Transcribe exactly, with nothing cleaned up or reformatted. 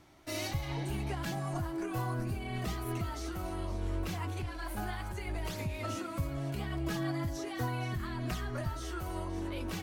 Никому вокруг не расскажу, как я во снах тебя вижу, как по ночам я одна брожу.